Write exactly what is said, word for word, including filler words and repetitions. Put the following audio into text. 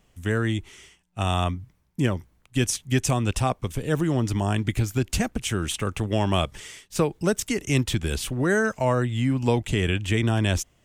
very, um, you know, gets gets on the top of everyone's mind because the temperatures start to warm up. So let's get into this. Where are you located, J nine S